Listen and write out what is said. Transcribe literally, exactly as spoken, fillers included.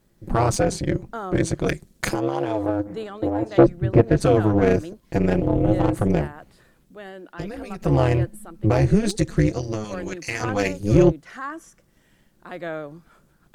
process you, um, basically. Come on over. The only Let's thing that you really get this over with, and then we'll move on from there. When I and then we get the line, by whose decree alone would Amway yield task? I go,